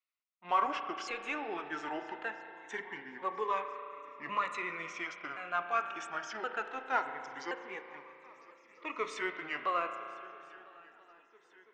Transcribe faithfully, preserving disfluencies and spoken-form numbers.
Марушка все делала без ропота, терпеливо была. И материные сестры нападки сносила как-то так, ведь безответно. Только все это не было